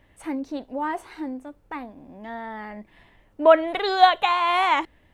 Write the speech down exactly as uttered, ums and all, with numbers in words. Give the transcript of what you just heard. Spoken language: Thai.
ฉันคิดว่าฉันจะแต่งงานบนเรือแก